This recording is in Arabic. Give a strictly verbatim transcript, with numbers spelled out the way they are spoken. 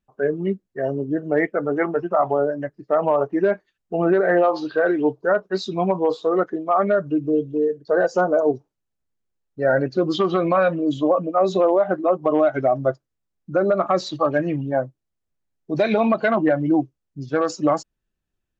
فاهمني؟ يعني من غير ما يتعب، من غير ما تتعب ولا انك تفهمها ولا كده، ومن غير اي لفظ خارج وبتاع، تحس ان هم بيوصلوا لك المعنى ب- ب- ب- بطريقه سهله قوي. يعني بتقدر توصل المعنى من الصغ- من اصغر واحد لاكبر واحد عامه. ده اللي انا حاسه في اغانيهم يعني، وده اللي هم كانوا بيعملوه، مش ده بس اللي حصل.